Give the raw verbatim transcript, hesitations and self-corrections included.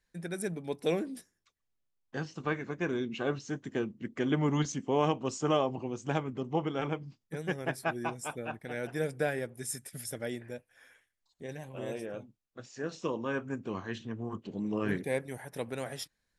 انت نازل بالبنطلون؟ يا اسطى فاكر فاكر مش عارف الست كانت بتتكلمه روسي، فهو بص لها قام غمس لها من ضربه بالقلم. يا نهار اسود يا اسطى، ده كان هيودينا في داهيه ابن ستين في سبعين ده. يا لهوي يا اه اسطى. يا بس يا اسطى والله يا ابني انت وحشني موت والله. وانت يا ابني وحياة ربنا وحشني.